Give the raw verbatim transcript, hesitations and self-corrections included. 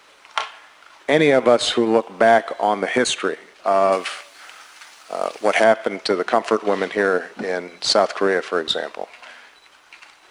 Any of us who look back on the history of uh, what happened to the comfort women here in South Korea, for example,